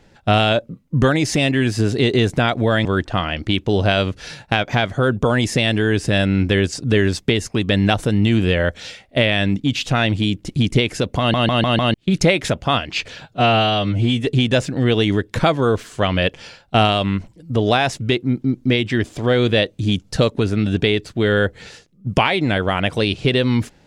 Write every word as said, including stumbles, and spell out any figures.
Uh, Bernie Sanders is is not wearing over time. People have, have have heard Bernie Sanders, and there's there's basically been nothing new there. And each time he he takes a punch, on, on, on, he takes a punch. Um, he he doesn't really recover from it. Um, the last big major throw that he took was in the debates where Biden, ironically, hit him